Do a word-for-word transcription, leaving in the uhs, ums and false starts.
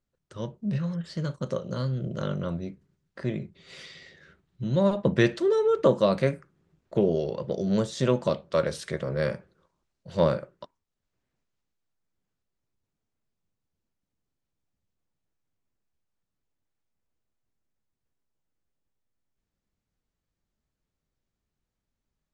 突拍子なこと、なんだろうな、びっくり。まあ、やっぱベトナムとか結構、やっぱ面白かったですけどね。はい。